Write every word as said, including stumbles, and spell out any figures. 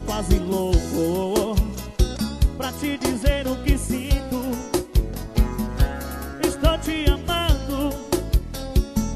quase louco pra te dizer o que sinto. Estou te amando.